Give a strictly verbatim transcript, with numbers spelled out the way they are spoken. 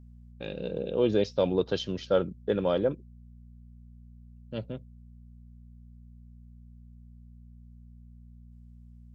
Ee, o yüzden İstanbul'a taşınmışlar benim ailem. Hı hı.